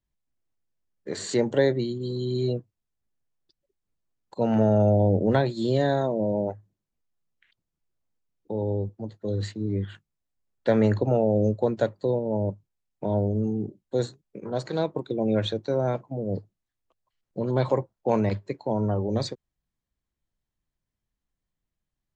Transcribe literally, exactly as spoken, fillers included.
Eh, Siempre vi como una guía o, o ¿cómo te puedo decir? También como un contacto o un, pues más que nada porque la universidad te da como un mejor conecte con algunas.